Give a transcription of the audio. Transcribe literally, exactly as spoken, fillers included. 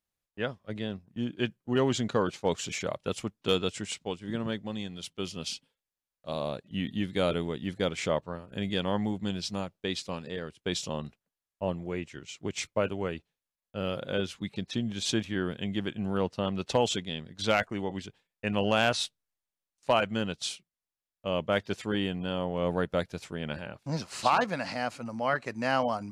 Yeah, again, you, it, we always encourage folks to shop. That's what uh, that's what you're supposed to. If you're going to make money in this business, uh, you you've got to uh, you've got to shop around. And again, our movement is not based on air; it's based on on wagers. Which, by the way, uh, as we continue to sit here and give it in real time, the Tulsa game, exactly what we said in the last five minutes. Uh, back to three, and now uh, right back to three and a half. There's a five and a half in the market now on